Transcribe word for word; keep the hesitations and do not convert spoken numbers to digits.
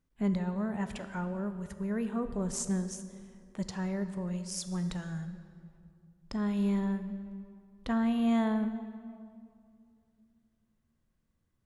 And hour after hour, with weary hopelessness, the tired voice went on. Diane, Diane.